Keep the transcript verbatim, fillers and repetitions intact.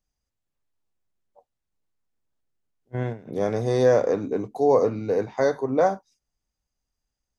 مم. يعني هي ال- القوة ال- الحاجة كلها